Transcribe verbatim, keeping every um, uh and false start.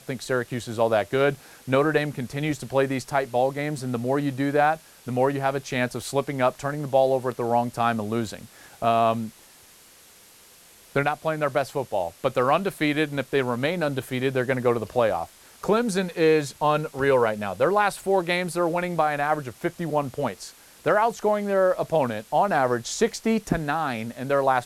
think Syracuse is all that good. Notre Dame continues to play these tight ball games, and the more you do that, the more you have a chance of slipping up, turning the ball over at the wrong time, and losing. Um, they're not playing their best football, but they're undefeated, and if they remain undefeated, they're going to go to the playoff. Clemson is unreal right now. Their last four games, they're winning by an average of fifty-one points. They're outscoring their opponent on average sixty to nine in their last